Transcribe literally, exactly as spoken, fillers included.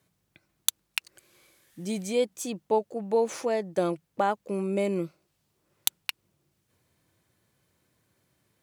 Didie tipoku bofue dan kpaku menu.